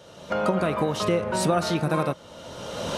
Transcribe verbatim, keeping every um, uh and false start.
今回こうして素晴らしい方々